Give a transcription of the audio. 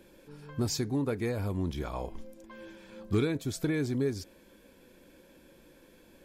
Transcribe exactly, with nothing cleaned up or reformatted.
na Segunda Guerra Mundial. Durante os treze meses